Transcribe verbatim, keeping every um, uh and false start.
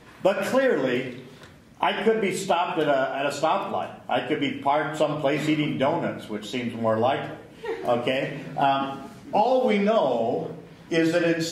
But clearly, I could be stopped at a, at a stoplight. I could be parked someplace eating donuts, which seems more likely. Okay? Um, all we know is that in